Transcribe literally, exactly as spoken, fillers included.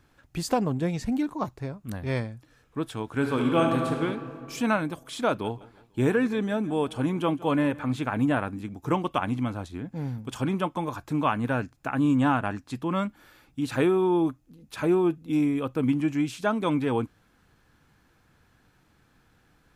비슷한 논쟁이 생길 것 같아요. 네. 예. 그렇죠. 그래서 이러한 대책을 추진하는데 혹시라도 예를 들면 뭐 전임 정권의 방식 아니냐라든지 뭐 그런 것도 아니지만 사실 음. 뭐 전임 정권과 같은 거 아니라 아니냐랄지 또는 이 자유 자유 이 어떤 민주주의 시장 경제 원